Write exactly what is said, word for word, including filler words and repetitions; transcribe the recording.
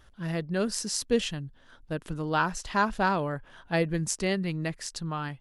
I had no suspicion that for the last half hour I had been standing next to my